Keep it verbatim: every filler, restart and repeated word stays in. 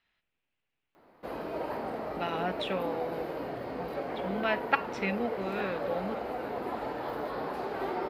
맞아. 맞아. 정말 딱 제목을 너무